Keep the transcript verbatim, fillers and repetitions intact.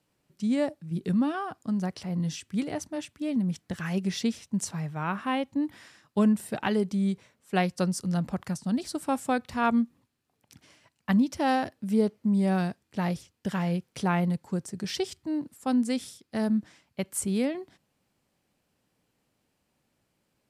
dir wie immer unser kleines Spiel erstmal spielen, nämlich drei Geschichten, zwei Wahrheiten. Und für alle, die vielleicht sonst unseren Podcast noch nicht so verfolgt haben, Anita wird mir gleich drei kleine, kurze Geschichten von sich ähm, erzählen.